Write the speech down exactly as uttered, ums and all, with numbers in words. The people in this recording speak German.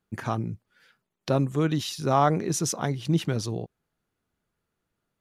kann, dann würde ich sagen, ist es eigentlich nicht mehr so.